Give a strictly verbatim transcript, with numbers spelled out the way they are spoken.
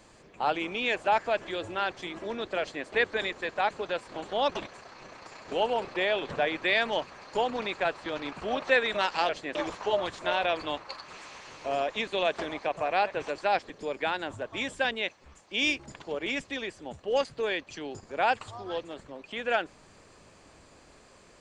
ali nije zahvatio znači unutrašnje stepenice, tako da smo mogli u ovom delu da idemo komunikacionim putevima, ali uz pomoć naravno izolacionih aparata za zaštitu organa za disanje i koristili smo postojeću gradsku, odnosno hidrant